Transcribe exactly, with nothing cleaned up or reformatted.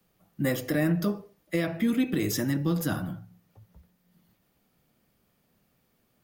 Nel Trento e a più riprese nel Bolzano.